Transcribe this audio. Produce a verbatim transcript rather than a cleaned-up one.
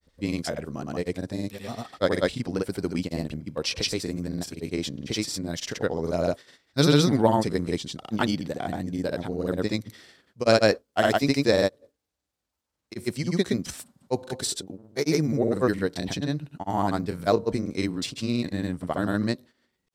being excited for Monday kind of thing. Yeah. Like, like people live for the weekend and people are chasing the next vacation, chasing the next trip, all of that. There's, there's nothing wrong with taking vacations. I needed that. I needed that and everything. But I think that if, if you can focus way more of your attention on developing a routine and an environment